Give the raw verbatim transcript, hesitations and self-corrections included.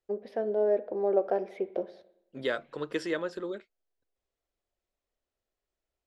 empezando a ver como localcitos. Ya, ¿cómo es que se llama ese lugar?